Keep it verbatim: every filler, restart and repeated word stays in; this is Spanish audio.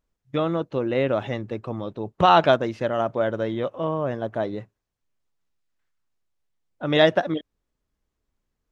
Yo no tolero a gente como tú. Págate y cierra la puerta. Y yo, oh, en la calle. Ah, mira esta,